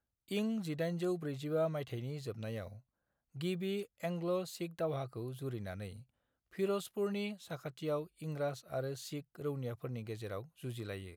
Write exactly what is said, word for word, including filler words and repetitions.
इं जिदाइनजौ ब्रैजिबा मायथाइनि जोबनायाव, गिबि एंग्ल'-सिख दावहाखौ जुरिनानै, फिरोजपुरनि साखाथियाव इंराज आरो सिख रौनियाफोरनि गेजेराव जुजिलायो।